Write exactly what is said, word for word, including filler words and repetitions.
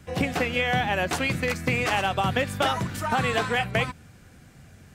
quinceañera, at a sweet sixteen, at a bar mitzvah. Honey, the great make